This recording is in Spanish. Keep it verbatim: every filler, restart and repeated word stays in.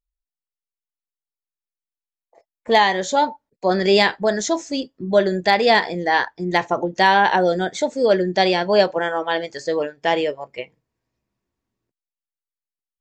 Claro, yo pondría, bueno, yo fui voluntaria en la, en la facultad ad honor, yo fui voluntaria, voy a poner normalmente soy voluntario porque